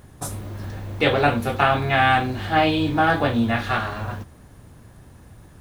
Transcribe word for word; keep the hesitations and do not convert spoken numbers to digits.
เดี๋ยววันหลังจะตามงานให้มากกว่านี้นะคะ